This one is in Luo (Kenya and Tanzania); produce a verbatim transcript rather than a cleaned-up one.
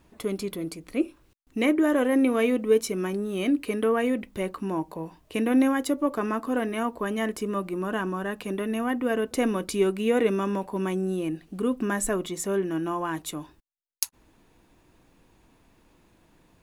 twenty twenty-three. Ne dwarore ni wayud weche manyien kendo wayud pek moko. Kendo ne wachopo kama koro ne ok wanyal timo gimoro amora kendo ne wadwaro temo tiyo gi yore mamoko manyien, grup ma Sauti Sol no nowacho.